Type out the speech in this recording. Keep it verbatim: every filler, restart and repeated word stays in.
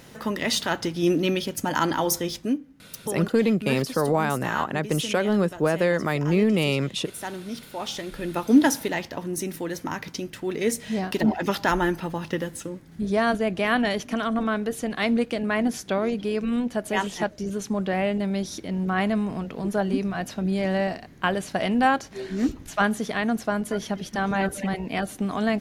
Kongressstrategie, nehme ich jetzt mal an, ausrichten. Including games for a while now, and I've been struggling with whether my new name should... Ich noch nicht vorstellen können, warum das vielleicht auch ein sinnvolles Marketing-Tool ist. Ja. Genau, einfach da mal ein paar Worte dazu. Ja, sehr gerne. Ich kann auch noch mal ein bisschen Einblicke in meine Story geben. Tatsächlich ja. hat dieses Modell nämlich in meinem und unser Leben als Familie alles verändert. Mhm. zwanzig einundzwanzig habe ich damals meinen ersten Online-